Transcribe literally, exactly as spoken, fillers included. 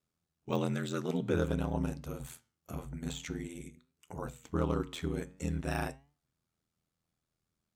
Well, and there's a little bit of an element of, of mystery or thriller to it in that